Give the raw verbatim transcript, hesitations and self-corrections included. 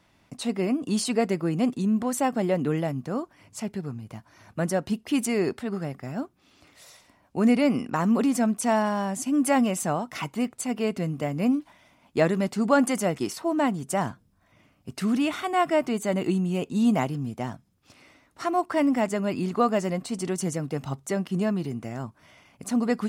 최근 이슈가 되고 있는 인보사 관련 논란도 살펴봅니다. 먼저 빅퀴즈 풀고 갈까요? 오늘은 만물이 점차 생장해서 가득 차게 된다는 여름의 두 번째 절기 소만이자 둘이 하나가 되자는 의미의 이 날입니다. 화목한 가정을 일궈가자는 취지로 제정된 법정 기념일인데요. 천구백구십